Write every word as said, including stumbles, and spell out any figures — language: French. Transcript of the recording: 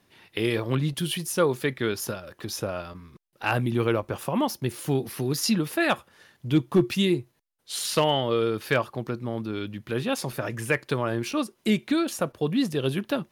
Et on lie tout de suite ça au fait que ça, que ça a amélioré leur performance, mais il faut, faut aussi le faire, de copier sans euh, faire complètement de, du plagiat, sans faire exactement la même chose, et que ça produise des résultats.